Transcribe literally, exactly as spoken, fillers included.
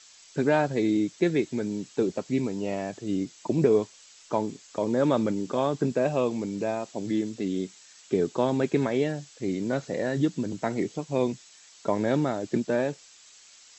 Thực ra thì cái việc mình tự tập gym ở nhà thì cũng được. Còn còn nếu mà mình có kinh tế hơn, mình ra phòng gym thì kiểu có mấy cái máy á, thì nó sẽ giúp mình tăng hiệu suất hơn. Còn nếu mà kinh tế